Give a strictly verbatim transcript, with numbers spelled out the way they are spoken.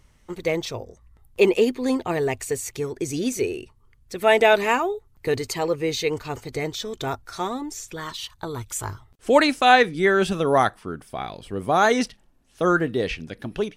Confidential. Enabling our Alexa skill is easy. To find out how, go to televisionconfidential.com slash Alexa. forty-five years of the Rockford Files, revised third edition, the complete